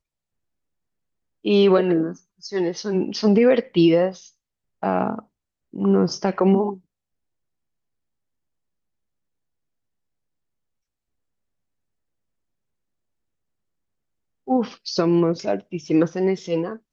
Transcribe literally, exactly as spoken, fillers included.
Y bueno, las canciones son, son divertidas. Ah, no está como, uff, somos artísimas en escena.